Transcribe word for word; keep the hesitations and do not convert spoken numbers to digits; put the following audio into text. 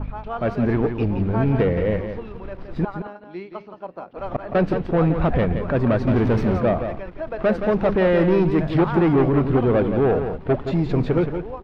말씀드리고 있는데 프란츠 폰타펜까지 말씀드리지 않습니까? 프란츠 폰타펜이 이제 기업들의 요구를 들어줘가지고 복지 정책을